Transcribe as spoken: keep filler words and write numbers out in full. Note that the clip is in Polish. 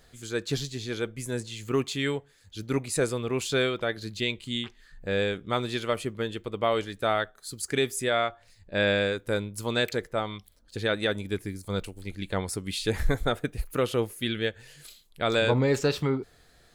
że cieszycie się, że biznes dziś wrócił, że drugi sezon ruszył, także dzięki. Mam nadzieję, że wam się będzie podobało, jeżeli tak, subskrypcja, ten dzwoneczek tam, chociaż ja, ja nigdy tych dzwoneczków nie klikam osobiście, nawet jak proszę w filmie, ale... Bo my jesteśmy